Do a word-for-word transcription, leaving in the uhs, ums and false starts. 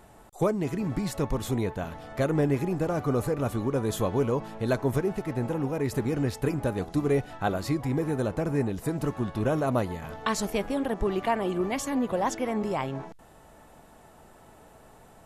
Juan Negrín visto por su nieta. Carmen Negrín dará a conocer la figura de su abuelo en la conferencia que tendrá lugar este viernes treinta de octubre a las siete y media de la tarde en el Centro Cultural Amaya. Asociación Republicana Irunesa Nicolás Guerendiain.